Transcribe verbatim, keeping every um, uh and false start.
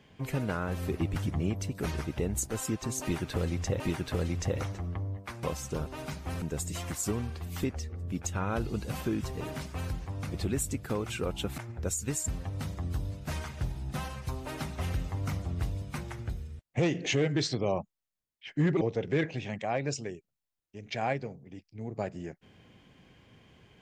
Kanal für Epigenetik und evidenzbasierte Spiritualität. Spiritualität. Foster, das dich gesund, fit, vital und erfüllt hält. Mit Holistic Coach Roger. Das Wissen. Hey, schön bist du da. Übel oder wirklich ein geiles Leben. Die Entscheidung liegt nur bei dir.